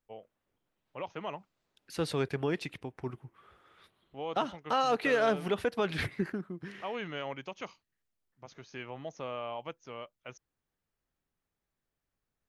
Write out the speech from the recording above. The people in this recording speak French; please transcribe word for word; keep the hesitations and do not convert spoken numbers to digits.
Bon, on leur fait mal, hein. Ça, ça aurait été moins éthique pour, pour le coup. Bon, de toute Ah, façon, comme je te ah, dis ok, tout à ah, l'heure... vous leur faites mal du coup. Ah oui, mais on les torture. Parce que c'est vraiment ça... En fait, euh, elles